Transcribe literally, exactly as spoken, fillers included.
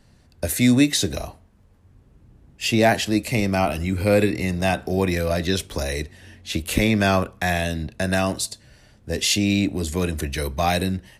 a few weeks ago. She actually came out, and you heard it in that audio I just played. She came out and announced that she was voting for Joe Biden